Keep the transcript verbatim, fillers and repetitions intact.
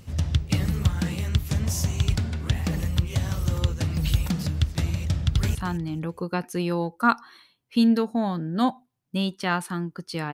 さんねんろくがつようか、フィンドホーンのネイチャーサンクチュアリ